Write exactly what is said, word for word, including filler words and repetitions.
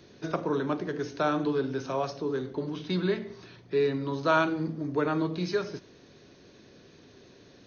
Esta problemática que se está dando del desabasto del combustible, eh, nos dan buenas noticias.